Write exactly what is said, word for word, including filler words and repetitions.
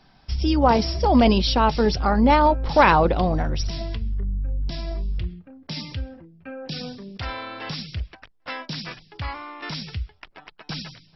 See why so many shoppers are now proud owners.